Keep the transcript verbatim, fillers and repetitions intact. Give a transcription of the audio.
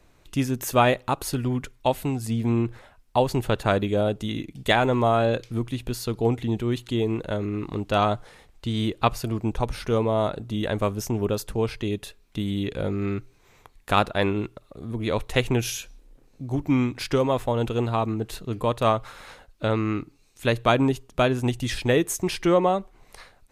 diese zwei absolut offensiven Außenverteidiger, die gerne mal wirklich bis zur Grundlinie durchgehen ähm, und da die absoluten Top-Stürmer, die einfach wissen, wo das Tor steht, die ähm, gerade einen wirklich auch technisch guten Stürmer vorne drin haben mit Rigotta. Ähm, vielleicht beide nicht, beides nicht die schnellsten Stürmer,